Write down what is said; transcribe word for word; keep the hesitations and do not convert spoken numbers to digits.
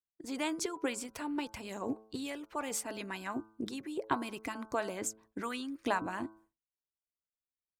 जिदाइनजौ ब्रैजिथाम मायथाइयाव इयेल फरायसालिमायाव गिबि आमेरिकान कलेज रयिं क्लाबा